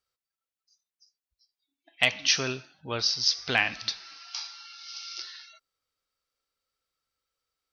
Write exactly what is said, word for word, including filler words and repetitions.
Actual versus planned.